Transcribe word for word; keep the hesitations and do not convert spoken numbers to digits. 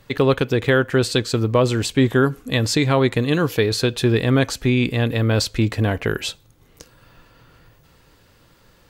Take a look at the characteristics of the buzzer speaker and see how we can interface it to the M X P and M S P connectors.